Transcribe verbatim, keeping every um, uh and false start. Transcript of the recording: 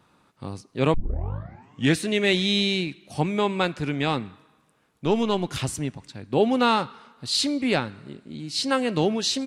어, 여러분, 예수님의 이 권면만 들으면 너무너무 가슴이 벅차요. 너무나 신비한, 이 신앙에 너무 신